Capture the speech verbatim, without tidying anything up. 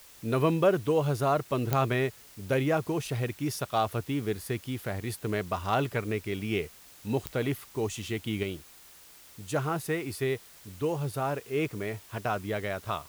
نومبر دو ہزار پندرہ میں دریا کو شہر کی ثقافتی ورثے کی فہرست میں بحال کرنے کے لیے مختلف کوششیں کی گئیں، جہاں سے اسے دو ہزار ایک میں ہٹا دیا گیا تھا۔